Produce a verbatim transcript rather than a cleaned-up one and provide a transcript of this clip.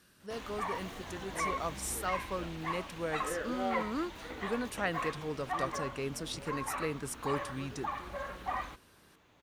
There goes the infidelity of cell phone networks. Mm-hmm. We're going to try and get hold of Doctor again so she can explain this goat read